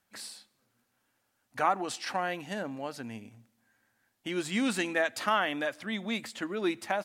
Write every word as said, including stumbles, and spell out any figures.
God was trying him, wasn't he? He was using that time, that three weeks, to really test